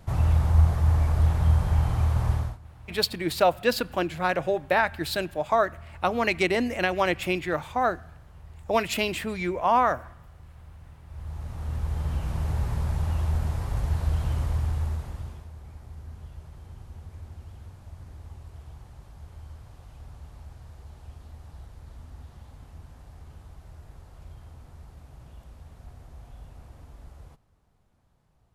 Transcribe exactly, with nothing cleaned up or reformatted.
Just to do self-discipline, to try to hold back your sinful heart. I want to get in and I want to change your heart. I want to change who you are.